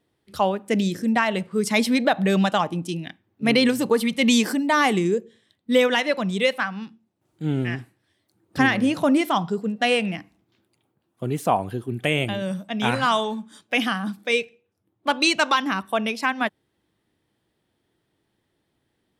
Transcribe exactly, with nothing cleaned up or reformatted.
เขาจะดีขึ้นได้เลยคือใช้ชีวิตแบบเดิมมาตลอดจริงๆอ่ะไม่ได้รู้สึกว่าชีวิตจะดีขึ้นได้หรือเลวร้ายไปกว่านี้ด้วยซ้ำอ่ะขณะที่คนที่สองคือคุณเต้งเนี่ยคนที่สองคือคุณเต้งเอออันนี้เราไปหาไปตะบี้ตะบันหาคอนเนคชั่นมา